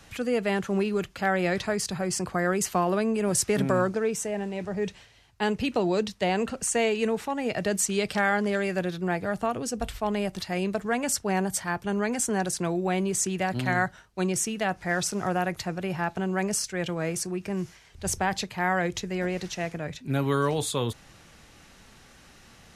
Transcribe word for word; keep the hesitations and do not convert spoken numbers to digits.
After the event, when we would carry out house-to-house inquiries following, you know, a spate of mm. burglary, say, in a neighbourhood, and people would then say, you know, funny, I did see a car in the area that I didn't regular. I thought it was a bit funny at the time, but ring us when it's happening. Ring us and let us know when you see that mm. car, when you see that person or that activity happening. Ring us straight away so we can dispatch a car out to the area to check it out. Now, we're also